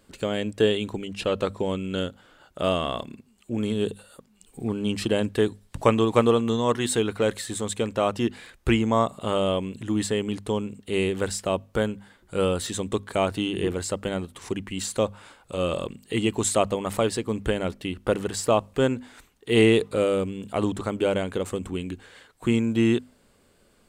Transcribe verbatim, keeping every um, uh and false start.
praticamente incominciata con uh, un, un incidente quando, quando Lando Norris e Leclerc si sono schiantati. Prima uh, Lewis Hamilton e Verstappen uh, si sono toccati e Verstappen è andato fuori pista uh, e gli è costata una five second penalty per Verstappen e um, ha dovuto cambiare anche la front wing. Quindi